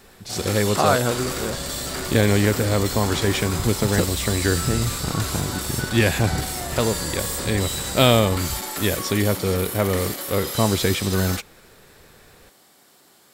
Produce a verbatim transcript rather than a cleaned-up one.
Say, hey, what's Hi, up? How do you yeah, I know you have to have a conversation with a random stranger. Hey, uh, how do you yeah, hell of a, yeah. Anyway, um, yeah, so you have to have a, a conversation with a random stranger.